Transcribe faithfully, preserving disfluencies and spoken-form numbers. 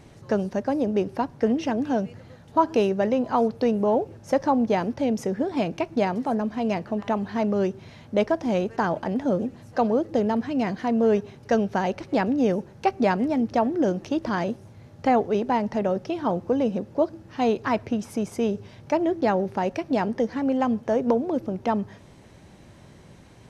cần phải có những biện pháp cứng rắn hơn. Hoa Kỳ và Liên Âu tuyên bố sẽ không giảm thêm sự hứa hẹn cắt giảm vào năm hai nghìn không trăm hai mươi. Để có thể tạo ảnh hưởng, Công ước từ năm hai nghìn không trăm hai mươi cần phải cắt giảm nhiều, cắt giảm nhanh chóng lượng khí thải. Theo Ủy ban Thay đổi Khí hậu của Liên Hiệp Quốc hay I P C C, các nước giàu phải cắt giảm từ hai mươi lăm tới bốn mươi phần trăm